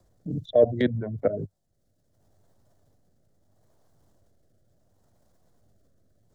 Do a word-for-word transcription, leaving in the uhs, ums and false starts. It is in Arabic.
صعب جدا فعلا.